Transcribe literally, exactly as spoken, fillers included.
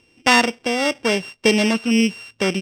parte, pues tenemos un histórico